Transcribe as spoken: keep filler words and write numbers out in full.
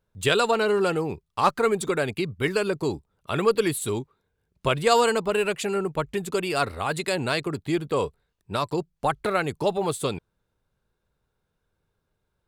జలవనరులను ఆక్రమించుకోడానికి బిల్డర్లకు అనుమతులిస్తూ, పర్యావరణ పరిరక్షణను పట్టించుకోని ఆ రాజకీయ నాయకుడి తీరుతో నాకు పట్టరాని కోపమొస్తోంది.